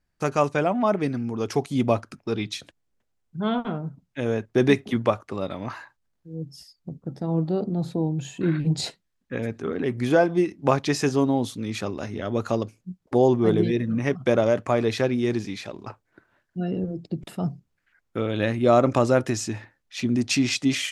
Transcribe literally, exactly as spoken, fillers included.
Sakal falan var benim burada. Çok iyi baktıkları için. Ha. Evet, bebek gibi baktılar ama. Evet. Hakikaten orada nasıl olmuş? İlginç. Evet, öyle güzel bir bahçe sezonu olsun inşallah ya, bakalım. Bol böyle Hadi. verimli hep beraber paylaşır yeriz inşallah. Ay, evet lütfen. Öyle yarın pazartesi. Şimdi çiş diş